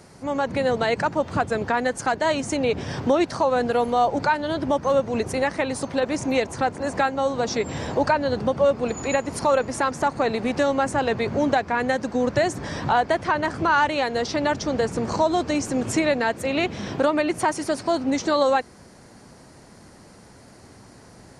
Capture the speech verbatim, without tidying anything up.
მომადგენელმა ეკა ფოფხაძემ განაცხადა, ისინი მოითხოვენ, რომ უკანონოდ მოპოვებული წინა ხელისუფლების მიერ ცხრა წლის განმავლობაში უკანონოდ მოპოვებული პირადი ცხოვრების ამსახველი ვიდეო მასალები უნდა განადგურდეს და თანახმა არიან შენარჩუნდეს მხოლოდ ის მცირე ნაწილი, რომელიც სასიცოცხლოდ მნიშვნელოვანი